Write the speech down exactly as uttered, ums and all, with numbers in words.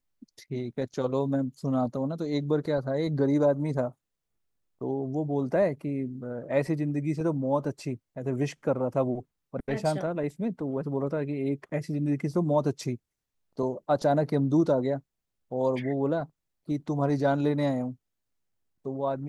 ठीक है, चलो मैं सुनाता हूँ ना। तो एक बार क्या था, एक गरीब आदमी था। तो वो बोलता है कि अ, ऐसी जिंदगी से तो मौत अच्छी, ऐसे विश कर रहा था वो। परेशान अच्छा। था लाइफ में, तो वो ऐसे बोल रहा था कि एक ऐसी जिंदगी से तो मौत अच्छी। तो अचानक यमदूत आ गया और वो बोला कि तुम्हारी जान लेने आया हूँ। तो वो आदमी